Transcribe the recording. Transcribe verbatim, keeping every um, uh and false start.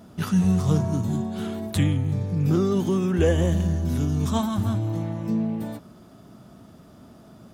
Tu me relèveras.